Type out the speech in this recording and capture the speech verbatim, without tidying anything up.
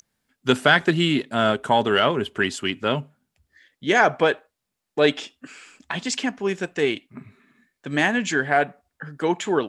The fact that he uh, called her out is pretty sweet, though. Yeah, but like, I just can't believe that they, the manager had her go to her